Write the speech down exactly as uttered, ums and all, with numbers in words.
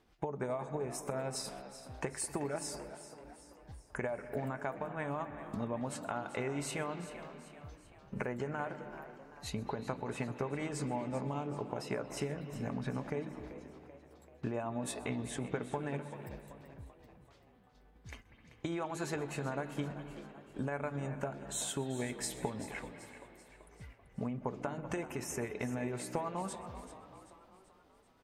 por debajo de estas texturas, crear una capa nueva. Nos vamos a edición, rellenar, cincuenta por ciento gris, modo normal, opacidad cien, le damos en OK, le damos en superponer y vamos a seleccionar aquí la herramienta subexponer. Muy importante que esté en medios tonos.